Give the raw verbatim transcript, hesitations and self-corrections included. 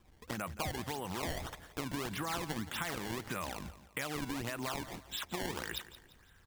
and a body full of rock into a drive entirely its own. L E D headlights, spoilers,